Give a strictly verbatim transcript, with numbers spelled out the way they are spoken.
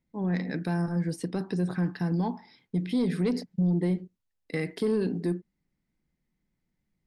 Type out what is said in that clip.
Ouais, ben, je sais pas, peut-être un calmant. Et puis, je voulais te demander, euh, quel, de